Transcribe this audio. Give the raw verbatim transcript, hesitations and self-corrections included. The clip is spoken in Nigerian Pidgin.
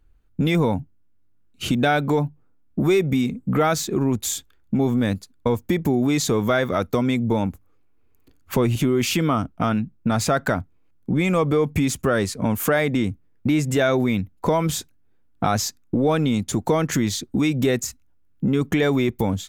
New Hidalgo, wey be grassroots movement of people wey survive atomic bomb for Hiroshima and Nagasaki, win Nobel Peace Prize on Friday. Dis their win comes as warning to countries wey get nuclear weapons